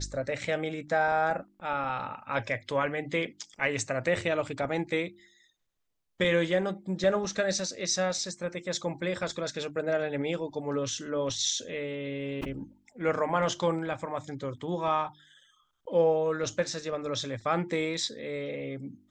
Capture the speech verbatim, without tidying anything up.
estrategia militar a, a que actualmente hay estrategia, lógicamente, pero ya no, ya no buscan esas, esas estrategias complejas con las que sorprender al enemigo, como los, los, eh, los romanos con la formación tortuga o los persas llevando los elefantes. Eh,